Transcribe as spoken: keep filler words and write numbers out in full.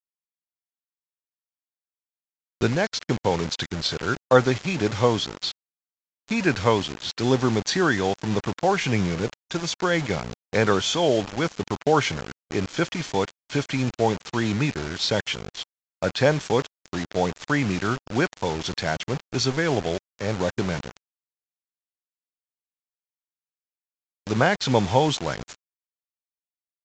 The next components to consider are the heated hoses. Heated hoses deliver material from the proportioning unit to the spray gun and are sold with the proportioner in fifty foot, fifteen point three meter sections. A ten foot, three point three meter whip hose attachment is available and recommended. The maximum hose length.